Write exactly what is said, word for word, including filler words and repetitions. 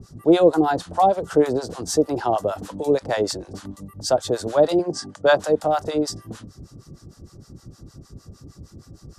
We organise private cruises on Sydney Harbour for all occasions, such as weddings, birthday parties,